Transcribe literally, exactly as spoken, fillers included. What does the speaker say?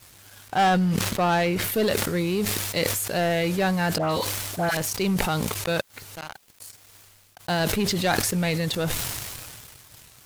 um, by Philip Reeve. It's a young adult uh, steampunk book that uh, Peter Jackson made into a